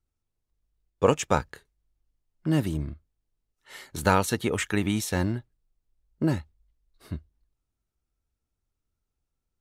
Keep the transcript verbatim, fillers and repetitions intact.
Proč pak? Nevím. Zdál se ti ošklivý sen? Ne. Hm.